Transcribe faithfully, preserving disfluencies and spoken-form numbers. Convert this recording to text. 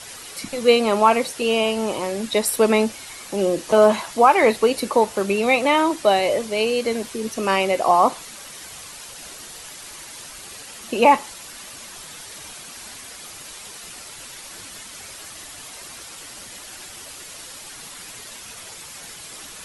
tubing and water skiing and just swimming. And the water is way too cold for me right now, but they didn't seem to mind at all. Yeah.